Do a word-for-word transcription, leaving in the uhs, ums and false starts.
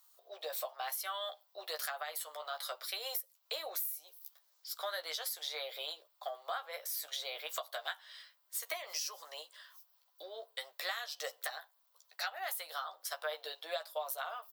ou de formation ou de travail sur mon entreprise. Et aussi, ce qu'on a déjà suggéré, qu'on m'avait suggéré fortement, c'était une journée ou une plage de temps, quand même assez grande, ça peut être de deux à trois heures,